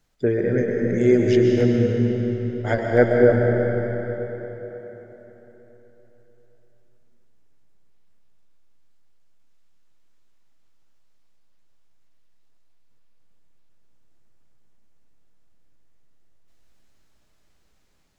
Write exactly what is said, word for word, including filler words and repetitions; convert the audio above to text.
زي ام ام ايه وجيم وحاجات كده.